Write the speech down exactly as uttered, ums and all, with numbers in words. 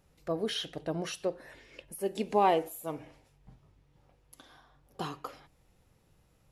повыше, потому что загибается. Так.